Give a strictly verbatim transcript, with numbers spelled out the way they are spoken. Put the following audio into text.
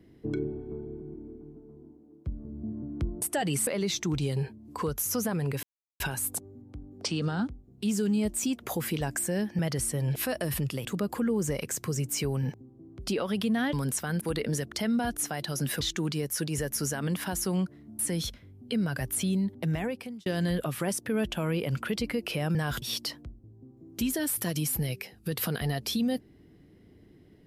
Studies, aktuelle Studien, kurz zusammengefasst. Thema: Isoniazid-Prophylaxe Medicine, veröffentlicht. Tuberkulose-Exposition. Die Original fünfundzwanzig wurde im September zweitausendfünf Studie zu dieser Zusammenfassung sich im Magazin American Journal of Respiratory and Critical Care Nachricht. Dieser Study Snack wird von einer Team